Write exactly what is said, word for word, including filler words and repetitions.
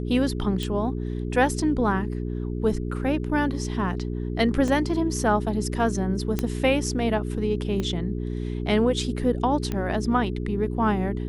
He was punctual, dressed in black, with crape round his hat, and presented himself at his cousin's with a face made up for the occasion, and which he could alter as might be required.